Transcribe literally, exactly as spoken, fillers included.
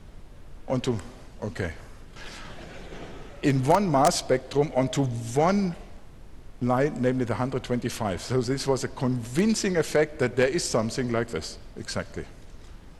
onto, okay, in one mass spectrum onto one line, namely the one hundred twenty-five. So this was a convincing effect that there is something like this, exactly.